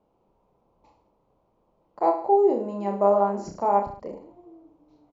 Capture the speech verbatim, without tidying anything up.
какой у меня баланс карты